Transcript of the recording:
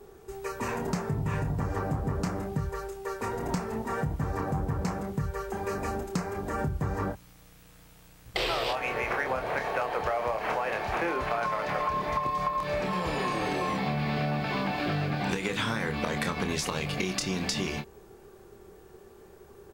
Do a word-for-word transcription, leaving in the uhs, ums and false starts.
They get hired by companies like A T and T.